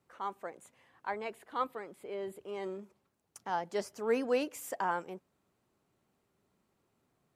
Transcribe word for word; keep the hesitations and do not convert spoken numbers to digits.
conference. Our next conference is in uh, just three weeks um, in